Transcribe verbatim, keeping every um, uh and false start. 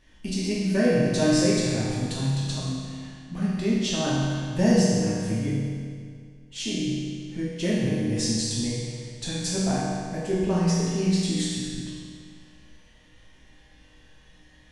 It is in vain that I say to her from time to time, "My dear child, there's the man for you." She, who generally listens to me, turns her back and replies that he is too stupid.